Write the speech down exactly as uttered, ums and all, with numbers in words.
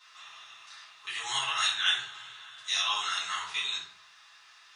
وجمهور أهل العلم يرون أنه في